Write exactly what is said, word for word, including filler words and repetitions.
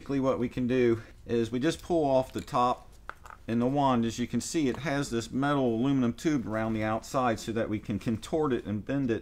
What we can do is we just pull off the top, and the wand, as you can see, it has this metal aluminum tube around the outside so that we can contort it and bend it